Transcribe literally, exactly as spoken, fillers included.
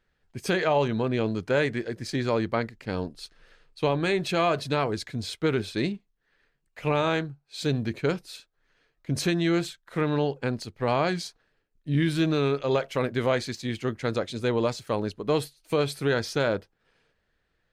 They take all your money on the day. They, they seize all your bank accounts. So our main charge now is conspiracy, crime syndicate, continuous criminal enterprise, using uh, electronic devices to use drug transactions. They were lesser felonies. But those first three I said,